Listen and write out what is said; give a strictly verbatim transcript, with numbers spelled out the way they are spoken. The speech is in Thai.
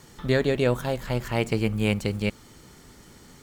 เดี๋ยวเดี๋ยวเดี๋ยวใครใครใครใจเย็นเย็นใจเย็น